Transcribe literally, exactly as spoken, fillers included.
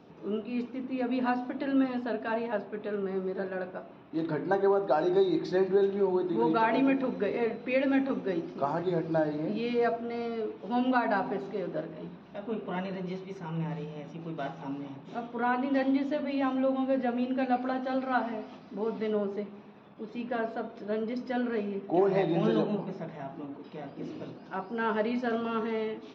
उनकी स्थिति अभी हॉस्पिटल में है, सरकारी हॉस्पिटल में है मेरा लड़का। ये घटना के बाद गाड़ी गई एक्सीडेंट भी हो गई थी? वो गाड़ी में ठुक गई, पेड़ में ठुक गई थी। कहाँ की घटना है ये? ये अपने होमगार्ड ऑफिस के उधर गई। क्या कोई पुरानी रंजिश भी सामने आ रही है? ऐसी कोई बात सामने है? अब पुरानी रंजिश से भी हम लोगों के जमीन का लफड़ा चल रहा है बहुत दिनों से, उसी का सब रंजिश चल रही है। कौन है? कौन लोगों के साथ है आप लोगों को? क्या किस पर? अपना हरी शर्मा है,